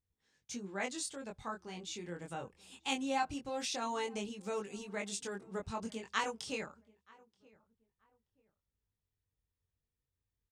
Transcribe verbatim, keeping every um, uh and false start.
to register the Parkland shooter to vote. And yeah, people are showing that he voted, he registered Republican. I don't care.